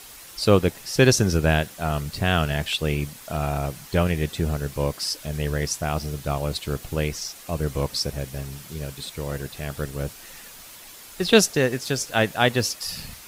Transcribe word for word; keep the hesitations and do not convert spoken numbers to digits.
So the citizens of that um, town actually uh, donated two hundred books, and they raised thousands of dollars to replace other books that had been, you know, destroyed or tampered with. It's just, it's just, I, I just,